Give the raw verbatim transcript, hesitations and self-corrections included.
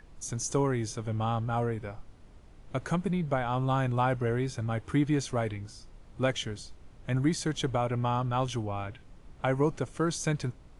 and stories of Imam al-Rida. Accompanied by online libraries and my previous writings, lectures, and research about Imam al-Jawad, I wrote the first sentence